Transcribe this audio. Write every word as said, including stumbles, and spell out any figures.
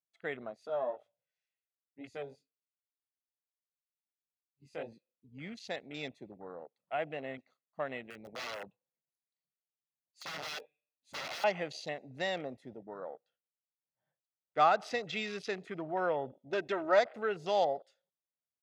created myself. He says, he says, you sent me into the world. I've been incarnated in the world. So, that, so I have sent them into the world. God sent Jesus into the world. The direct result